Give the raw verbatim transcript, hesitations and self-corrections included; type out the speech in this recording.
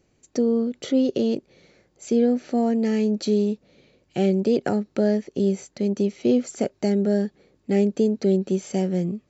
two three eight Zero four nine G and Date of birth IS twenty Fifth September nineteen twenty seven